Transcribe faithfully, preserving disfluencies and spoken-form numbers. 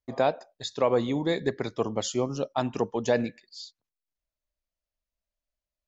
hàbitat es troba lliure de pertorbacions antropogèniques.